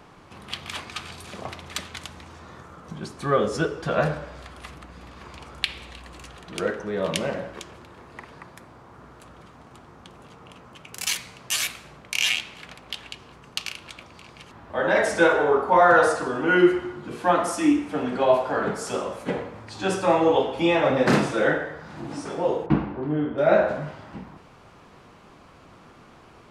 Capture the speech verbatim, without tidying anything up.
Just throw a zip tie directly on there. Our next step will require us to remove the front seat from the golf cart itself. It's just on little piano hinges there, so we'll remove that.